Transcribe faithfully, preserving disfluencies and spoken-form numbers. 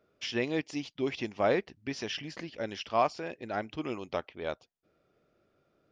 schlängelt sich durch den Wald, bis er schließlich eine Straße in einem Tunnel unterquert.